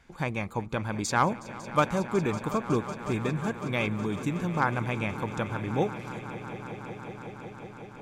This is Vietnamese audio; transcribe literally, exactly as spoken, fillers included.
hai nghìn không trăm hai mươi sáu và theo quy định của pháp luật thì đến hết ngày mười chín tháng ba năm hai nghìn không trăm hai mươi mốt.